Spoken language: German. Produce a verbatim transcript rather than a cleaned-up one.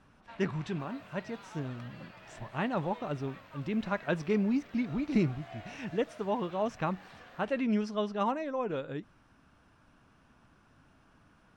Der gute Mann hat jetzt äh, vor einer Woche, also an dem Tag, als Game Weekly, Weekly, Weekly letzte Woche rauskam, hat er die News rausgehauen. Hey Leute, äh,